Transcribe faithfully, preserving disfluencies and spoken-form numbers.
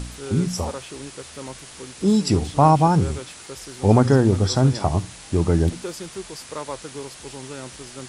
你走。一九八八年，我们这儿有个山场，有个人。